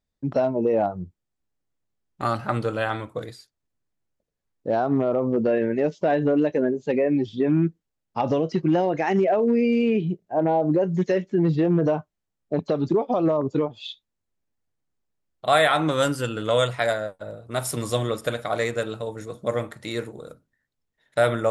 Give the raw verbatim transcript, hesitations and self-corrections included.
انت عامل ايه يا عم؟ اه، الحمد لله يا عم كويس. يا عم يا رب دايما يا اسطى، عايز اقول لك انا لسه جاي من الجيم. عضلاتي كلها وجعاني قوي. انا بجد تعبت من الجيم ده. انت بتروح ولا ما بتروحش؟ اه يا عم بنزل اللي هو الحاجة، نفس النظام اللي قلت لك عليه ده، اللي هو مش بتمرن كتير وفاهم اللي